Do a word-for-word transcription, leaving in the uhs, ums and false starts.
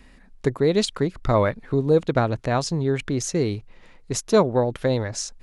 The greatest Greek poet, who lived about a thousand years B C, is still world famous.